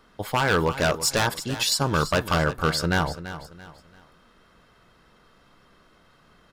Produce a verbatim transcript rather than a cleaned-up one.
A fire lookout staffed each summer by fire personnel.